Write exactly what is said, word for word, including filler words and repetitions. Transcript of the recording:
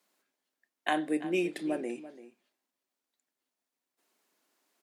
And we need money.